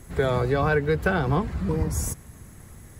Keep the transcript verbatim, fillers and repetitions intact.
Uh, y'all had a good time, huh? Yes.